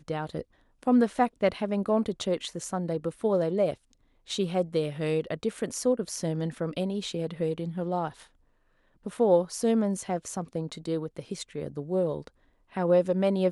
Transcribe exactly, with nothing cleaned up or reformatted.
doubt it, from the fact that having gone to church the Sunday before they left, she had there heard a different sort of sermon from any she had heard in her life. Before, sermons have something to do with the history of the world. However, many of